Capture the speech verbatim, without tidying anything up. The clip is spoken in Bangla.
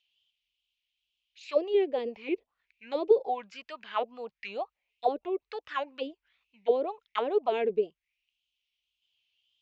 সোনিয়া গান্ধীর নব অর্জিত ভাবমূর্তিও অটুট তো থাকবেই, বরং আরও বাড়বে।